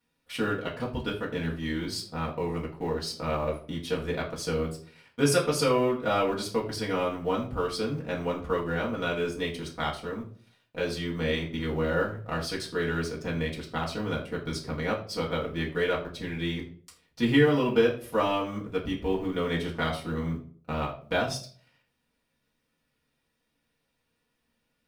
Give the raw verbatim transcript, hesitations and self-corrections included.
Shared a couple different interviews uh, over the course of each of the episodes. This episode, uh, we're just focusing on one person and one program, and that is Nature's Classroom. As you may be aware, our sixth graders attend Nature's Classroom, and that trip is coming up. So I thought it would be a great opportunity to hear a little bit from the people who know Nature's Classroom uh, best.